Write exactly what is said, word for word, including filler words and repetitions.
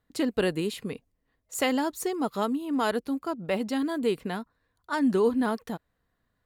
اروناچل پردیش میں سیلاب سے مقامی عمارتوں کا بہہ جانا دیکھنا اندوہ ناک تھا۔